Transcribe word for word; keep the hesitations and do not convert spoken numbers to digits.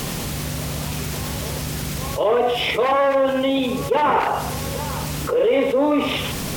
О черный я, грызущий